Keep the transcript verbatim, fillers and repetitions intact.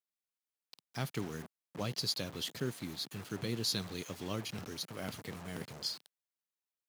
Afterward, whites established curfews and forbade assembly of large numbers of African Americans.